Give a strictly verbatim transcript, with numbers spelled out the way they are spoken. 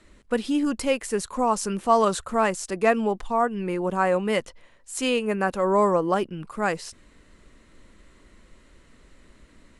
But he who takes his cross and follows Christ again will pardon me what I omit, seeing in that aurora lighten Christ.